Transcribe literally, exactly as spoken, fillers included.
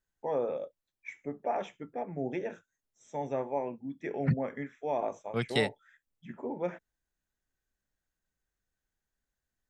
Euh, je peux pas, je peux pas mourir sans avoir goûté au moins une fois à ça, tu Ok. vois. Du coup, ouais,